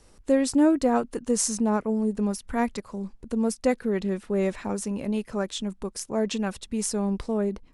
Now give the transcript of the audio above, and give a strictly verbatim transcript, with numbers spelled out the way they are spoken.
There is no doubt that this is not only the most practical, but the most decorative way of housing any collection of books large enough to be so employed.